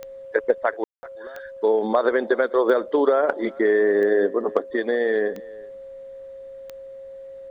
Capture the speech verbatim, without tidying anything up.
espectacular, con más de veinte metros de altura y que, bueno, pues tiene